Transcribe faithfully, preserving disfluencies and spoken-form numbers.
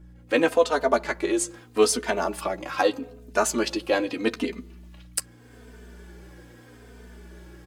Wenn der Vortrag aber kacke ist, wirst du keine Anfragen erhalten. Das möchte ich gerne dir mitgeben.